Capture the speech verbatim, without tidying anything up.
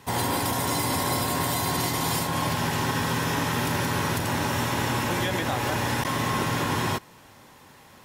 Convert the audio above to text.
中间没打开。